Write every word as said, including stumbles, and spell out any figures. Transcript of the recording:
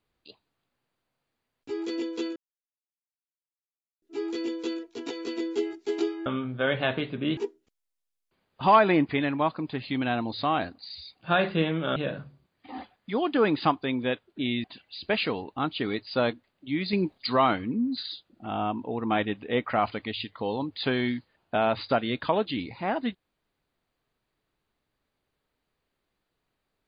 I'm very happy to be here. Hi, Li and Pin, and welcome to Human Animal Science. Hi, Tim. Uh, yeah. You're doing something that is special, aren't you? It's uh, using drones, um, automated aircraft, I guess you'd call them, to uh, study ecology. How did